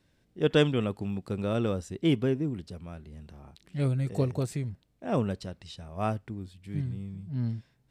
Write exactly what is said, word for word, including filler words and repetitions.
hiyo time ndio nakumbukanga wale wase eh by the way ule jamaa alienda wapi eh unaikuwa kwa simu eh unachatisha watu sijui mm. nini mm.